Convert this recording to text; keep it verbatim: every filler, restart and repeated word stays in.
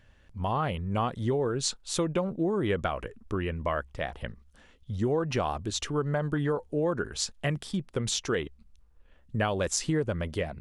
"Mine, not yours, so don't worry about it," Brian barked at him. "Your job is to remember your orders and keep them straight. Now let's hear them again."